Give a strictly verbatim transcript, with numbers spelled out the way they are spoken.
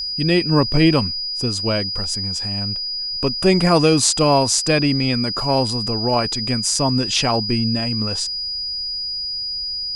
You needn't repeat 'em, says Wegg, pressing his hand. But think how those stars steady me in the cause of the right against some that shall be nameless.